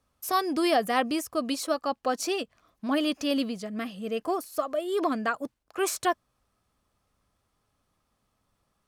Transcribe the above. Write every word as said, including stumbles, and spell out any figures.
सन् दुई हजार बिसको विश्वकपपछि मैले टेलिभिजनमा हेरेको सबैभन्दा उत्कृष्ट